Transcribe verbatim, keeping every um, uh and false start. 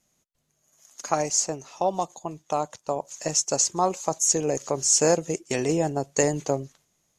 Kaj sen homa kontakto estas malfacile konservi ilian atenton.